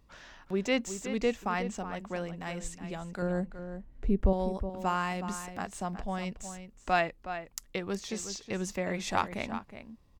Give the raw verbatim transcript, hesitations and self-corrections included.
We did we did, we did find we did some find like really some, like, nice, really nice younger, younger people, people vibes, vibes at some at points, some points, but but it was just it was, just, it was very, it was shocking. very shocking.